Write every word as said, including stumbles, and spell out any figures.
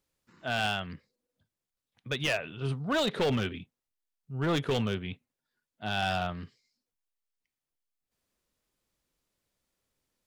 Um, but yeah, it was a really cool movie. Really cool movie. Um,